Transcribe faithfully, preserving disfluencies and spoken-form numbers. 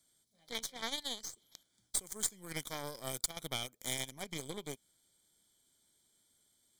Thanks for having us. So first thing we're going to call uh, talk about, and it might be a little bit